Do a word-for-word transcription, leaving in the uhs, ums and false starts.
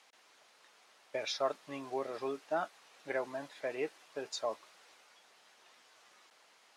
Per sort ningú resulta greument ferit pel xoc.